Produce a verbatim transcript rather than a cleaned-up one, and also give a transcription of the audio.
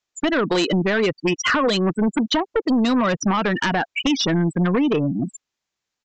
considerably in various retellings and subjected to numerous modern adaptations and readings.